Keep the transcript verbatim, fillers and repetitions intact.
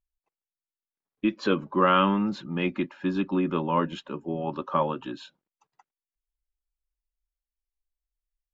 Its of grounds make it physically the largest of all the colleges.